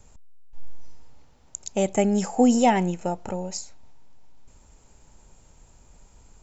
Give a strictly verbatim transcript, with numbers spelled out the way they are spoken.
это нихуя не вопрос